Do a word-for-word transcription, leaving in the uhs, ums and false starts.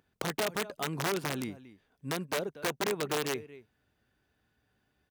फटाफट अंघोळ झाली. नंतर कपडे वगैरे